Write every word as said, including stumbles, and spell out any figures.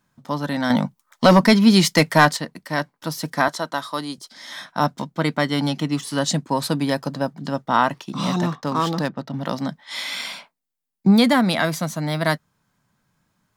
Pozri na ňu. Lebo keď vidíš tie káče, ká, proste káčatá chodiť a po prípade niekedy už to začne pôsobiť ako dva, dva párky, nie? Áno, tak to už áno. To je potom hrozné. Nedá mi, aby som sa nevrátila